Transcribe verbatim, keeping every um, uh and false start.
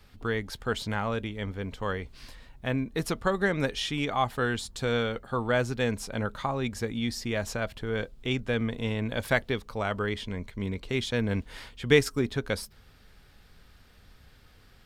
Briggs Personality Inventory. And it's a program that she offers to her residents and her colleagues at U C S F to aid them in effective collaboration and communication. And she basically took us